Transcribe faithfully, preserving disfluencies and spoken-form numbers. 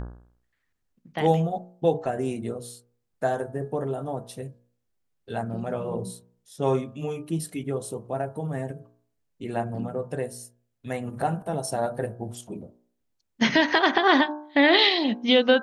Dale. Como bocadillos tarde por la noche. La número dos, soy muy quisquilloso para comer. Y la número tres, me encanta la saga Crepúsculo. Yo no